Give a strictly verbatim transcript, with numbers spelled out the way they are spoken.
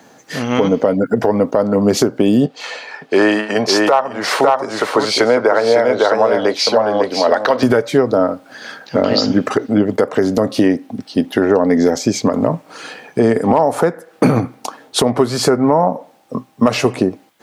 Mmh. pour ne pas pour ne pas nommer ce pays. Et une star et du foot star se positionnait derrière, derrière l'élection, l'élection, la candidature d'un, d'un, du, d'un président qui est, qui est toujours en exercice maintenant. Et moi, en fait, son positionnement m'a choqué.